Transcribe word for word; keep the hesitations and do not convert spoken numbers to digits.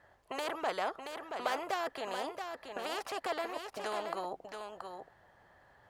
Nirmala, Mandakini, వీచికలం, దూంగు, దూంగు